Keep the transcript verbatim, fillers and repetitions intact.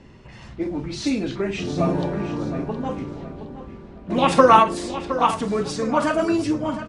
It will be seen as gracious souls, and they will love you. Blot her out afterwards in whatever means you want.